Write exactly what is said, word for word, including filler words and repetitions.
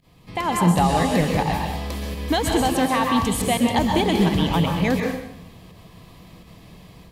one thousand dollar haircut. Most of us are happy to spend a bit of money on a haircut.